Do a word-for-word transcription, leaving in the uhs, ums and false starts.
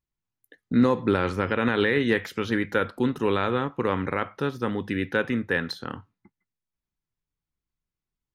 Nobles de gran alè i expressivitat controlada però amb raptes d'emotivitat intensa.